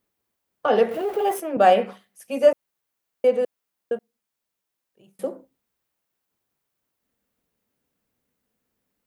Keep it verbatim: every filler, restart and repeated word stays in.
Olha, para mim parece-me bem. Se quiser ter isso,